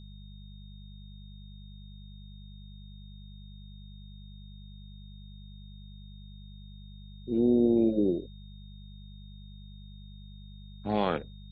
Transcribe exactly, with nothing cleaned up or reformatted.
おお、はい。